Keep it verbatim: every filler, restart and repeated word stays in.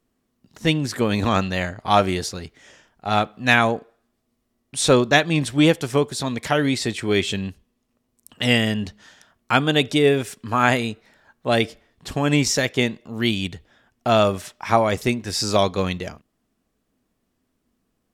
things going on there, obviously. Uh, now, so that means we have to focus on the Kyrie situation, and I'm going to give my, like, twenty-second read of how I think this is all going down.